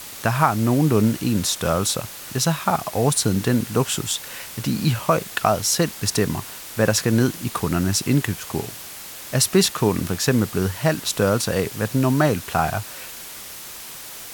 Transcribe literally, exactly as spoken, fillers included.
der har nogenlunde ens størrelser, ja, så har årstiden den luksus, at de i høj grad selv bestemmer, hvad der skal ned i kundernes indkøbskurv. Er spidskålen for eksempel blevet halv størrelse af, hvad den normalt plejer,